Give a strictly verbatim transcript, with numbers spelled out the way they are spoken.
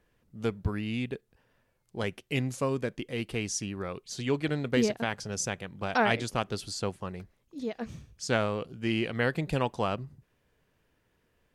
the breed like info that the A K C wrote. So you'll get into basic yeah. facts in a second, but right. I just thought this was so funny. Yeah. So the American Kennel Club